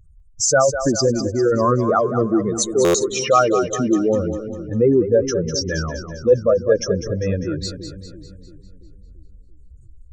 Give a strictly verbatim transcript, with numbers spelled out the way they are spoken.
The South presented here an army outnumbering its forces Shiloh two to one, and they were veterans now, led by veteran commanders.